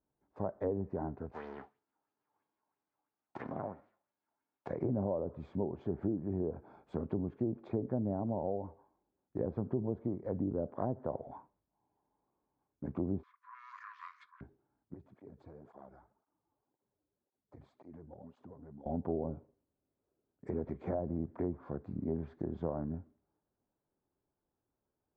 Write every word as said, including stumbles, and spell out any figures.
fra alle de andre dage. Der indeholder de små selvfølgeligheder, som du måske ikke tænker nærmere over, ja, som du måske alligevel er brægt over. Men du vil, hvis det bliver taget fra dig. Den stille morgenstund ved morgenbordet, eller det kærlige blik fra din elskedes øjne.